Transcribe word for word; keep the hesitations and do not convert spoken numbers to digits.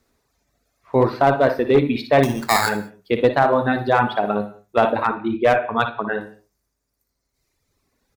فرصت و صدای بیشتری می‌خواهند که بتوانند جمع شوند و به همدیگر کمک کنند.